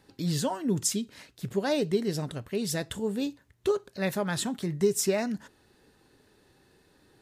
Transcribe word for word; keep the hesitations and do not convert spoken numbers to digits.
Ils ont un outil qui pourrait aider les entreprises à trouver toute l'information qu'ils détiennent